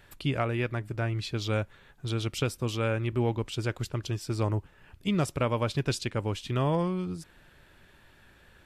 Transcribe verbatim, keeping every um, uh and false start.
ale jednak wydaje mi się, że, że, że przez to, że nie było go przez jakąś tam część sezonu. Inna sprawa właśnie też z ciekawości, no